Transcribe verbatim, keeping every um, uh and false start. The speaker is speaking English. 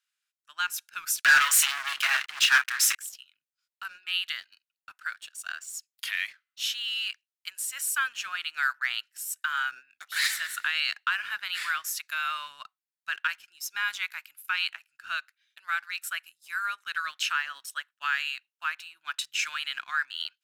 the last post-battle scene we get in chapter sixteen. A maiden approaches us. Okay. She insists on joining our ranks. Um, she says, I, I don't have anywhere else to go, but I can use magic, I can fight, I can cook. And Rodrigue's like, you're a literal child. Like, why why do you want to join an army?